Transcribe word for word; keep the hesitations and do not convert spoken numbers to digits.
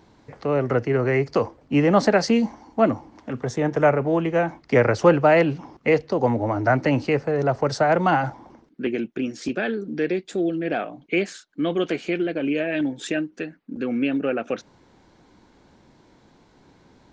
el retiro que dictó. Y de no ser así, bueno, el presidente de la República, que resuelva él esto como comandante en jefe de las Fuerzas Armadas, de que el principal derecho vulnerado es no proteger la calidad de denunciante de un miembro de la Fuerza